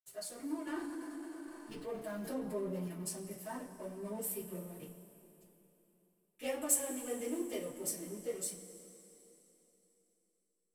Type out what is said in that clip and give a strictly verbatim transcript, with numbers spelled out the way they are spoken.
esta hormona y por tanto volveríamos a empezar un nuevo ciclo ovárico. ¿Qué va a pasar a nivel del útero? Pues en el útero sí.